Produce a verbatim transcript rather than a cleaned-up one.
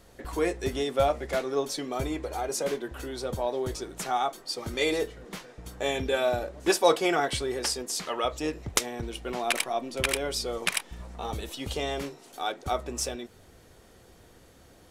I quit, they gave up, it got a little too money, but I decided to cruise up all the way to the top, so I made it. And uh, this volcano actually has since erupted, and there's been a lot of problems over there, so um, if you can, I, I've been sending